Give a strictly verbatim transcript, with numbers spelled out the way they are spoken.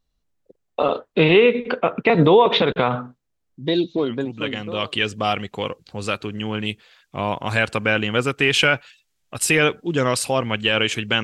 अ, एक अ, क्या दो अक्षर का? Ő Bill, bill, klublegenda, akihez bármikor hozzá tud nyúlni a, a Hertha Berlin vezetése. A cél ugyanaz harmadjára is, hogy bent